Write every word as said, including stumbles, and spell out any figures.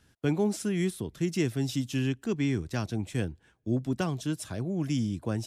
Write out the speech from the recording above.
本公司与所推介分析之个别有价证券无不当之财务利益关系